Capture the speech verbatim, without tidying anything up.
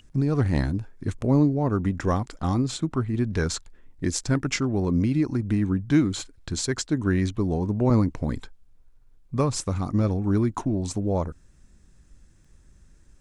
On the other hand, if boiling water be dropped on the superheated disc, its temperature will immediately be reduced to six degrees below the boiling point. Thus, the hot metal really cools the water.